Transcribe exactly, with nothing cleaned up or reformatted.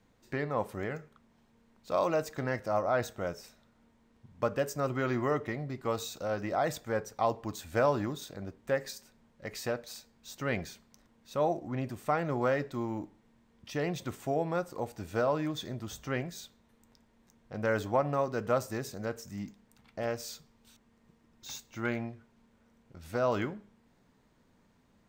pin over here. So let's connect our iSpread. But that's not really working because uh, the iSpread outputs values and the text accepts strings. So we need to find a way to change the format of the values into strings. And there is one node that does this, and that's the as string value.